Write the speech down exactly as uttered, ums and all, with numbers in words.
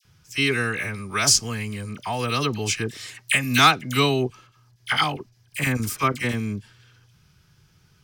theater and wrestling and all that other bullshit and not go out and fucking